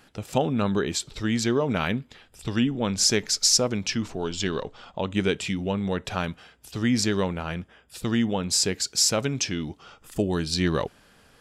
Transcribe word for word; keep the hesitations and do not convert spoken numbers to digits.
The phone number is three zero nine, three one six, seven two four zero. I'll give that to you one more time, three zero nine, three one six, seven two four zero.